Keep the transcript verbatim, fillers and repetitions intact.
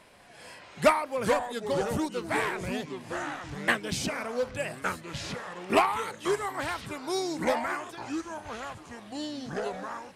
God will help you go through the valley and the shadow of death. Lord, you don't have to move the mountain. You don't have to move the mountain.